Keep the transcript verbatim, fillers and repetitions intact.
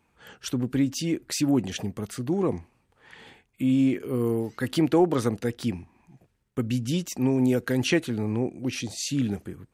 чтобы прийти к сегодняшним процедурам и э, каким-то образом таким победить, ну, не окончательно, но очень сильно